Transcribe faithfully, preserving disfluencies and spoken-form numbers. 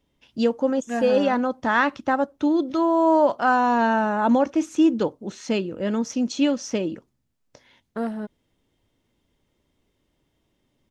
E eu comecei a Aham. notar que estava tudo ah, amortecido, o seio. Eu não sentia o seio. Aham.